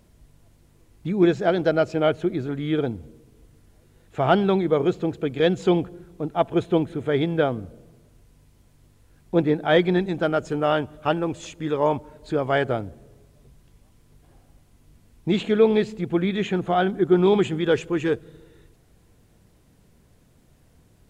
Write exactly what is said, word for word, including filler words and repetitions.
die U D S R international zu isolieren, Verhandlungen über Rüstungsbegrenzung und Abrüstung zu verhindern und den eigenen internationalen Handlungsspielraum zu erweitern. Nicht gelungen ist, die politischen und vor allem ökonomischen Widersprüche